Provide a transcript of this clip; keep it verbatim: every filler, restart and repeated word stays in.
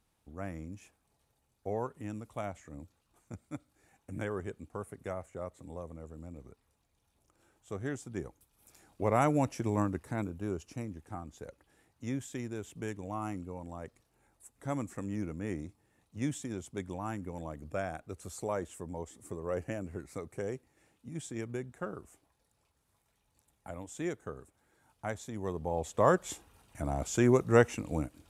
range or in the classroom, and they were hitting perfect golf shots and loving every minute of it. So here's the deal. What I want you to learn to kind of do is change your concept. You see this big line going like, coming from you to me, you see this big line going like that. That's a slice for most, for the right-handers, okay? You see a big curve. I don't see a curve. I see where the ball starts, and I see what direction it went.